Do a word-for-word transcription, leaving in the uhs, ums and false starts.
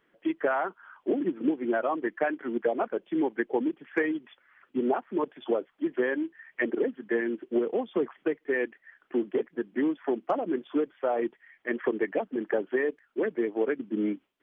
Speaker, who is moving around the country with another team of the committee, said enough notice was given and residents were also expected to get the bills from Parliament's website and from the Government Gazette, where they've already been